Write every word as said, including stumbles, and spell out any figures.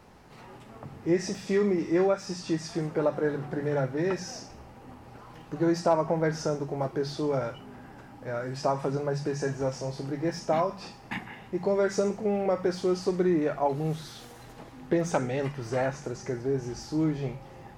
Esse filme, eu assisti esse filme pela primeira vez porque eu estava conversando com uma pessoa, eu estava fazendo uma especialização sobre Gestalt e conversando com uma pessoa sobre alguns pensamentos extras que às vezes surgem